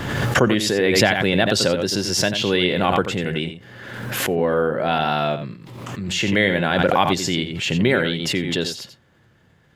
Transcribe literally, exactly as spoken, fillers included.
produce exactly an episode. This is essentially an opportunity for um, Shinmiri and I, but obviously Shinmiri to just